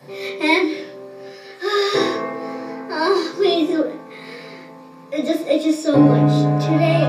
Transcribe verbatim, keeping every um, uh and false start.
And oh, please, it just it's just so much today.